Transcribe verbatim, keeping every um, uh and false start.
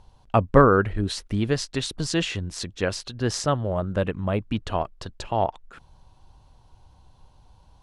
A bird whose thievish disposition suggested to someone that it might be taught to talk.